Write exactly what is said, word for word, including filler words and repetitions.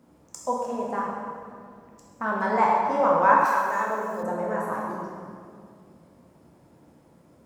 โอเคจ้ะตามนั้นแหละพี่หวังว่าคราวหน้ามึงคงจะไม่มาสายอีก